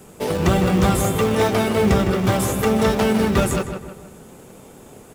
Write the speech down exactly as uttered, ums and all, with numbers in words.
मन मस्त लगन मन मस्त लगन बस